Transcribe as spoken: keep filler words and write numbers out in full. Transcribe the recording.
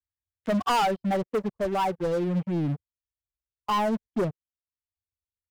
from Ars Metaphysical Library in Dreams. I shift.